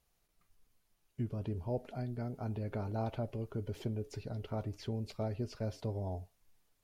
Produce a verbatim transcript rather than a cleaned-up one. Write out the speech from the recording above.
Über dem Haupteingang an der Galata-Brücke befindet sich ein traditionsreiches Restaurant.